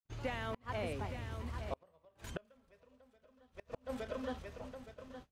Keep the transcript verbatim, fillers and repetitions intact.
Down A. Down A.